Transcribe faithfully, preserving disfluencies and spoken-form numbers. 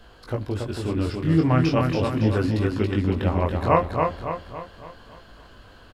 Campus ist so eine Spielgemeinschaft aus der Universität Göttingen und der H W K.